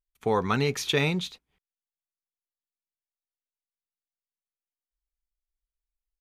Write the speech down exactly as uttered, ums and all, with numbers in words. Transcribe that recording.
For money exchanged?